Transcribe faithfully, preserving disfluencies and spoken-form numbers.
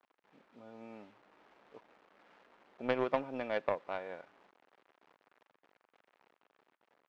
มึงกูไม่รู้ต้องทำยังไงต่อไปอ่ะ